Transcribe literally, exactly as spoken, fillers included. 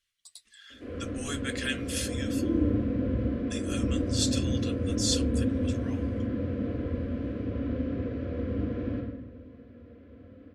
The boy became fearful. The omens told him that something was wrong.